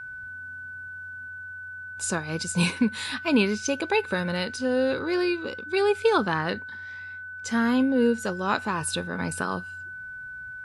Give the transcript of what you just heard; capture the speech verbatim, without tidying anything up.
Sorry, I just need, I needed to take a break for a minute to really, really feel that. Time moves a lot faster for myself.